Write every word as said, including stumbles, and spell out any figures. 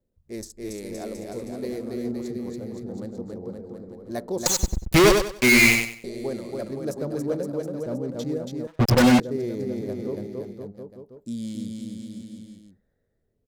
Este, a lo mejor no le dimos importancia en ese momento, pero bueno, la cosa que, bueno, la película está muy buena, está muy chida, me encantó, y